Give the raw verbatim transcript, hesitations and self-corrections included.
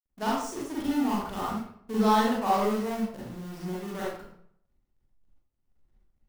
Thus, as the king walked on, his line of followers lengthened and was nearly broken.